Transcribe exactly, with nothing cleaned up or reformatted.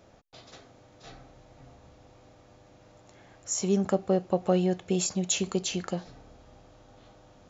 свинка пеппа поет песню чика чика